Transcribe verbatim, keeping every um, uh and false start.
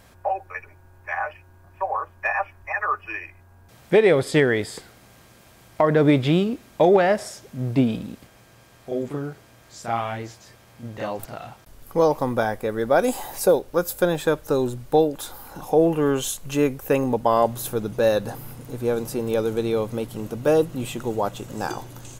Open dash source dash energy. Video series R W G O S D. Oversized delta. Welcome back, everybody. So let's finish up those bolt holders jig thingamabobs for the bed. If you haven't seen the other video of making the bed, you should go watch it now.